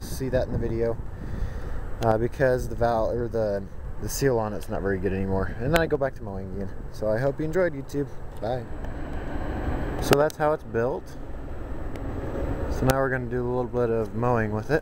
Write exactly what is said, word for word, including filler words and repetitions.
See that in the video uh, because the valve or the the seal on it's not very good anymore. And then I go back to mowing again. So I hope you enjoyed, YouTube. Bye. So that's how it's built. So now we're going to do a little bit of mowing with it.